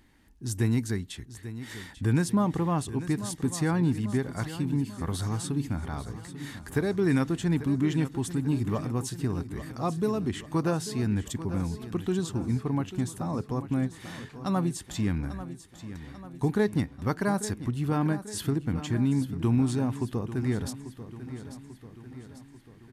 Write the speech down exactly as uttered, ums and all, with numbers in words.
Zdeněk Zajíček. Dnes mám pro vás opět speciální výběr archivních rozhlasových nahrávek, které byly natočeny průběžně v posledních dvaceti dvou letech a byla by škoda si je nepřipomenout, protože jsou informačně stále platné a navíc příjemné. Konkrétně dvakrát se podíváme s Filipem Černým do muzea Fotoateliér.